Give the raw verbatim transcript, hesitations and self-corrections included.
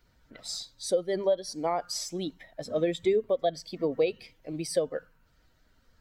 So then let us not sleep as others do, but let us keep awake and be sober.